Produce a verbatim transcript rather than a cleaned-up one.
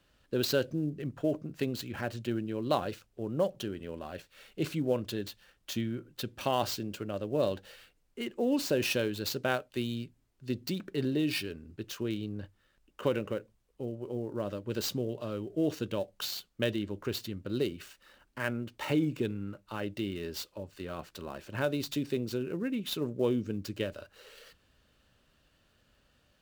There were certain important things that you had to do in your life or not do in your life if you wanted to to pass into another world. It also shows us about the the deep elision between, quote unquote, or, or rather with a small o, orthodox medieval Christian belief and pagan ideas of the afterlife, and how these two things are really sort of woven together.